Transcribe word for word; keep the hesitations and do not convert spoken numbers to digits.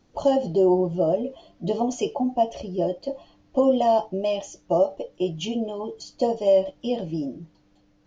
Preuve de haut vol devant ses compatriotes Paula Mears-Pope et Juno Stover-Irvine.